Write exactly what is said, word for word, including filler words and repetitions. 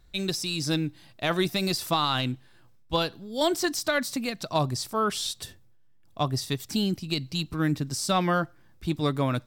the season, everything is fine. But once it starts to get to August first, August fifteenth, you get deeper into the summer, people are going to